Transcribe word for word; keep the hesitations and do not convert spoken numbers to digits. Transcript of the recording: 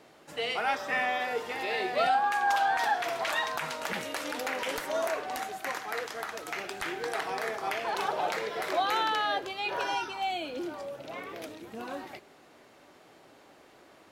離していけいけわー、きれいきれいきれい。